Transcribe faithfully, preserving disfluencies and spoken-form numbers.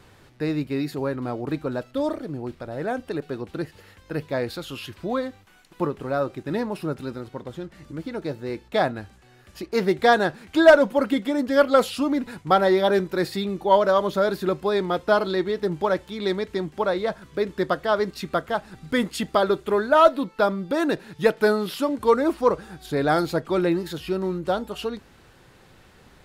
Teddy que dice, bueno, me aburrí con la torre, me voy para adelante, le pego tres, tres cabezazos y fue. Por otro lado, ¿qué tenemos? Una teletransportación, imagino que es de Kana. Sí, es de Kana. Claro, porque quieren llegar las Sumir. Van a llegar entre cinco. Ahora vamos a ver si lo pueden matar. Le meten por aquí, le meten por allá. Vente para acá, venchi para acá. Venchi para el otro lado también. Y atención con Efor. Se lanza con la iniciación un tanto. Sol